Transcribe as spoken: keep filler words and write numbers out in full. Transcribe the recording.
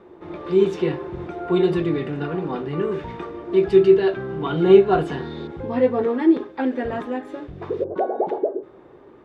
please क्या पहिलोचोटि भेट हुँदा पनि भन्दैनौ एकचोटि त भन्नै पर्छ भरे भनौ न नि अनि त लाज लाग्छ